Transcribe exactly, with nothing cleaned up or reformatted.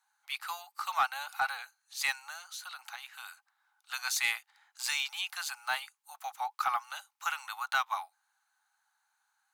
बिखौ खोमानो आरो जेननो सोलोंथाइ हो, लोगोसे जैनि गोजोननाय उपभग खालामनो फोरोंनोबो दाबाव।